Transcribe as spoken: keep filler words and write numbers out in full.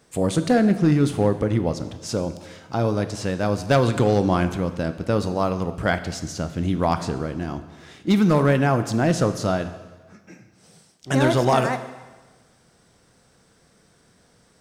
for. So technically he was for it, but he wasn't. So I would like to say that was that was a goal of mine throughout that, but that was a lot of little practice and stuff, and he rocks it right now. Even though right now it's nice outside, and no, there's a lot not. of...